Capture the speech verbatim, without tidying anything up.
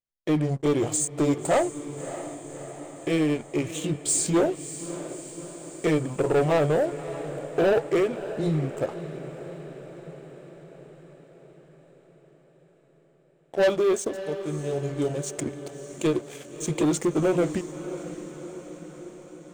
el Imperio Azteca, el egipcio, el romano o el inca. ¿Cuál de esos no tenía un idioma escrito? Si quieres que te lo repita.